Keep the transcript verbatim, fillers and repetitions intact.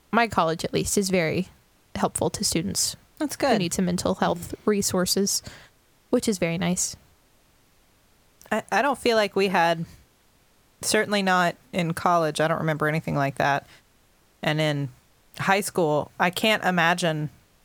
my college at least is very helpful to students. That's good. Who need some mental health resources, which is very nice. I, I don't feel like we had, certainly not in college. I don't remember anything like that. And in high school, I can't imagine